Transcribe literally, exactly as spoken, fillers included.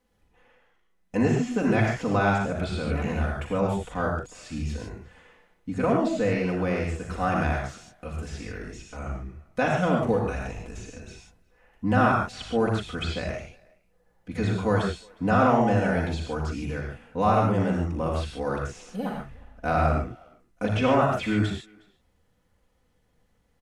And this is the next to last episode in our twelve-part season. You could almost say, in a way, it's the climax of the series. Um, that's how important I think this is. Not sports per se. Because, of course, not all men are into sports either. A lot of women love sports. Yeah. Um, a jaunt through